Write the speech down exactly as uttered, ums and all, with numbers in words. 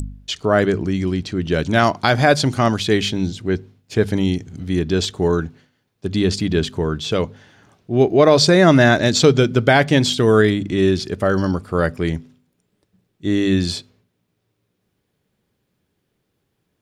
describe it legally to a judge. Now, I've had some conversations with Tiffany via Discord, the D S D Discord. So w- what I'll say on that, and so the, the back end story is, if I remember correctly, is